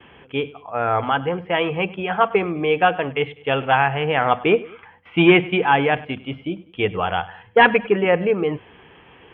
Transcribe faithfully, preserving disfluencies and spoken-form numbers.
के माध्यम से आई हैं कि यहाँ पे मेगा कंटेस्ट चल रहा है यहाँ पे C S C I R C T C के द्वारा। यहाँ पे क्लियरली मेंशन